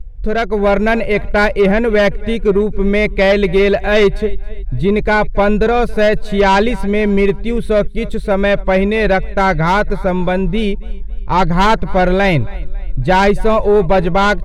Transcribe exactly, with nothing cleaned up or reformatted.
पाथरक वर्णन एकटा एहन व्यक्तिक रूपमे कयल गेल अछि जिनका पन्द्रह सए छियालिसमे मृत्युसँ किछु समय पहिने रक्ताघात सम्बन्धी आघात पड़लनि जाहिसँ ओ बजबाक